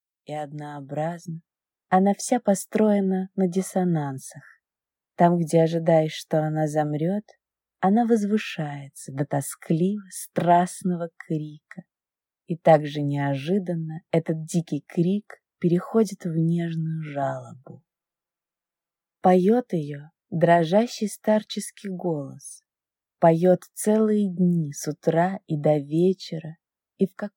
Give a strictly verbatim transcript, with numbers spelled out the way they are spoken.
и однообразна. Она вся построена на диссонансах. Там, где ожидаешь, что она замрет, она возвышается до тоскливо-страстного крика. И так же неожиданно этот дикий крик переходит в нежную жалобу. Поет ее дрожащий старческий голос. Поет целые дни с утра и до вечера, и в какой